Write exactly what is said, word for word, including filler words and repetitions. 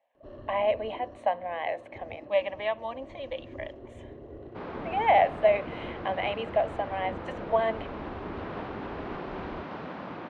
I we had Sunrise come in. We're going to be on morning T V, friends. Yeah, so um, Amy's got Sunrise, just one